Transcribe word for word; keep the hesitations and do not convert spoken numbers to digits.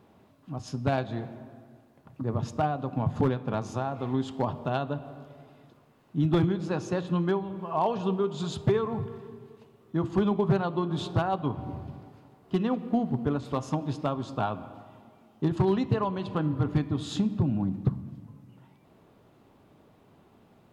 Uma cidade devastada, com a folha atrasada, luz cortada. E em dois mil e dezessete, no meu auge do meu desespero, eu fui no governador do estado, que nem o culpo pela situação que estava o estado. Ele falou literalmente para mim: prefeito, eu sinto muito.